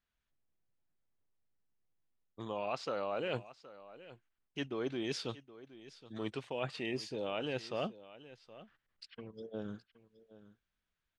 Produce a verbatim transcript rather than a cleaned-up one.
Nossa, olha, Nossa, olha, que doido isso. que doido isso. Muito forte isso, Muito olha forte só. isso, olha só. É,